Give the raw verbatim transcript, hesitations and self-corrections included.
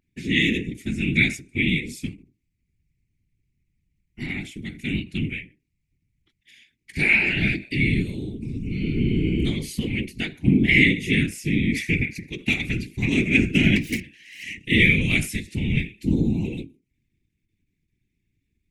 Gira e fazendo graça com isso. Acho bacana também. Cara, eu não sou muito da comédia, assim, eu tava de falar a verdade. Eu assisto muito